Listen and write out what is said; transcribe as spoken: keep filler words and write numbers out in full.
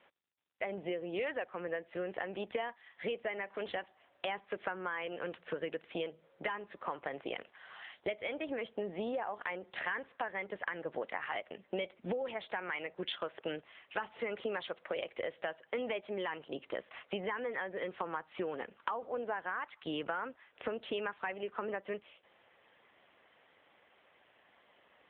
Ein seriöser Kompensationsanbieter rät seiner Kundschaft, erst zu vermeiden und zu reduzieren, dann zu kompensieren. Letztendlich möchten Sie ja auch ein transparentes Angebot erhalten. Mit woher stammen meine Gutschriften, was für ein Klimaschutzprojekt ist das, in welchem Land liegt es. Sie sammeln also Informationen. Auch unser Ratgeber zum Thema freiwillige Kompensation